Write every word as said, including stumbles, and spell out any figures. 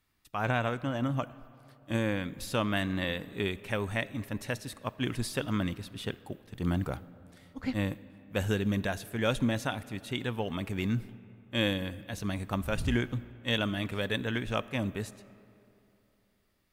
Spejder er der jo ikke noget andet hold, øh, så man øh, kan jo have en fantastisk oplevelse, selvom man ikke er specielt god til det, man gør. Okay. Øh, hvad hedder det? Men der er selvfølgelig også masser af aktiviteter, hvor man kan vinde. Øh, altså man kan komme først i løbet, eller man kan være den, der løser opgaven bedst.